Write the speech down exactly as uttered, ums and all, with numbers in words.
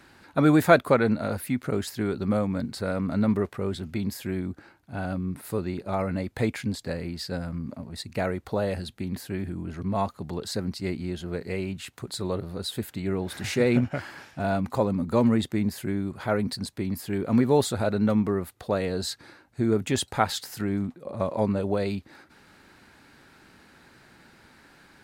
I mean, we've had quite an, a few pros through at the moment. Um, a number of pros have been through um, for the R N A Patrons Days. Um, obviously, Gary Player has been through, who was remarkable at seventy-eight years of age, puts a lot of us fifty-year-olds to shame. um, Colin Montgomery's been through, Harrington's been through, and we've also had a number of players who have just passed through uh, on their way